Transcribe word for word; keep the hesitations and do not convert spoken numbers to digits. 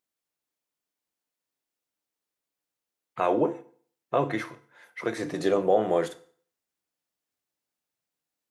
Ah ouais? Ah ok, je crois. Je crois que c'était Jaylen Brown, moi. je-